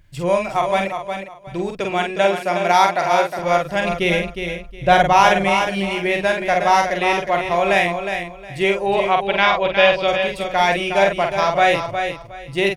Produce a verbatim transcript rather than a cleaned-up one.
Zhong अपन अपन दूत मंडल सम्राट हर्षवर्धन के दरबार में ई निवेदन करबाक लेल पठौलनि जे ओ अपना ओतय सँ किछु कारीगर पठाबथि जे